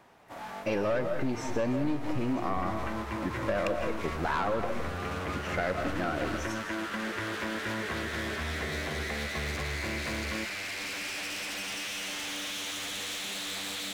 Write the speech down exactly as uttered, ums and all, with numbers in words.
A Lord Priest suddenly came on and fell with a loud and sharp noise.